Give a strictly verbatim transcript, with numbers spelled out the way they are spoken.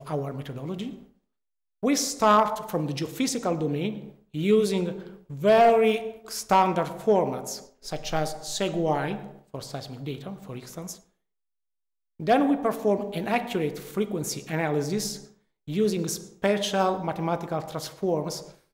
our methodology. We start from the geophysical domain using very standard formats such as SegWi for seismic data, for instance. Then we perform an accurate frequency analysis using special mathematical transforms